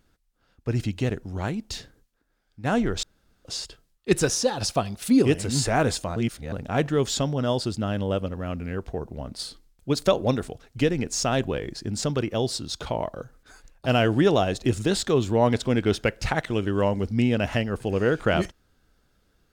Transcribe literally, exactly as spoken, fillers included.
But if you get it right, now you're a socialist. It's a satisfying feeling. It's a satisfying feeling. I drove someone else's nine eleven around an airport once. It felt wonderful, getting it sideways in somebody else's car. And I realized if this goes wrong, it's going to go spectacularly wrong with me in a hangar full of aircraft.